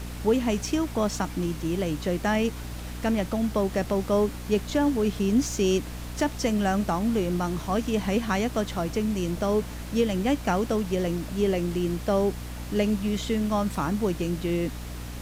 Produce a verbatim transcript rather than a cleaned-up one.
會係超過十年以嚟最低。今日公佈嘅報告亦將會顯示，執政兩黨聯盟可以喺下一個財政年度二零一九到二零二零年度令預算案返回盈餘。